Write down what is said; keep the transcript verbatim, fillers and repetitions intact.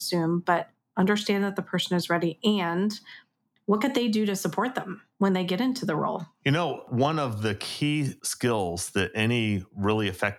assume, but understand that the person is ready, and what could they do to support them when they get into the role? You know, one of the key skills that any really effective